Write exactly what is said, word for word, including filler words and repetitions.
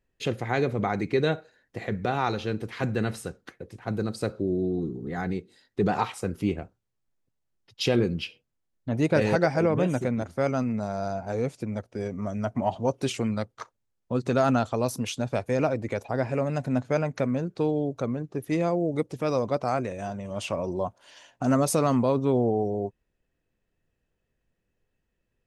تفشل في حاجه فبعد كده تحبها علشان تتحدى نفسك، تتحدى نفسك ويعني تبقى احسن فيها، تتشالنج. يعني دي كانت آه حاجة حلوة بس منك انك فعلا آه، عرفت انك ت... ما- انك ما احبطتش، وانك قلت لا انا خلاص مش نافع فيها. لا دي كانت حاجة حلوة منك انك فعلا كملت وكملت فيها وجبت فيها درجات عالية، يعني ما شاء الله. انا مثلا برضو